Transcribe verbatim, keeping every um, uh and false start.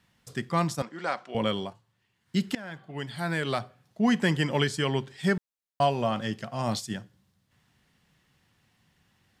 kansan yläpuolella, ikään kuin hänellä kuitenkin olisi ollut hevonen allaan eikä aasia.